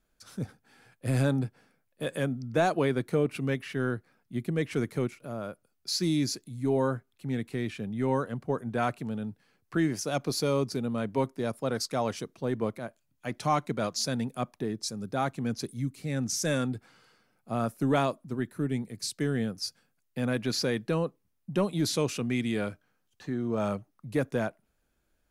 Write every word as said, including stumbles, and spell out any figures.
and and that way the coach will make sure, you can make sure the coach uh, sees your communication, your important document. In previous episodes and in my book, The Athletic Scholarship Playbook, I, I talk about sending updates and the documents that you can send uh, throughout the recruiting experience. And I just say, don't don't use social media to uh, get that